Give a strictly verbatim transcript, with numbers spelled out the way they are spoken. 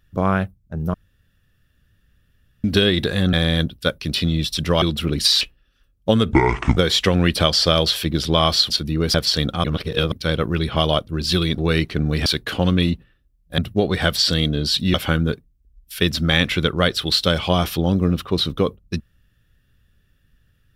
by a night. Indeed, and, and that continues to drive yields really on the back of those strong retail sales figures last. So the U S have seen economic data really highlight the resilient week, and we have economy. And what we have seen is you have home that Fed's mantra that rates will stay higher for longer, and of course we've got the